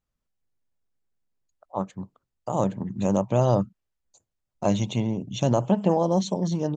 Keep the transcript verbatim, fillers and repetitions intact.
Ótimo. Tá ótimo. Já dá pra. A gente já dá pra ter uma noçãozinha